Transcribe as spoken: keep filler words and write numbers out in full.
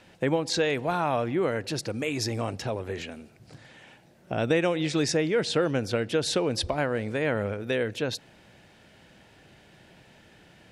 They won't say, wow, you are just amazing on television. Uh, they don't usually say, your sermons are just so inspiring. They are, they're just